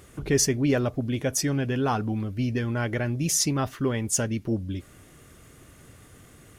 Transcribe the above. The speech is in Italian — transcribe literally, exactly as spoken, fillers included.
che seguì alla pubblicazione dell'album vide una grandissima affluenza di pubblico.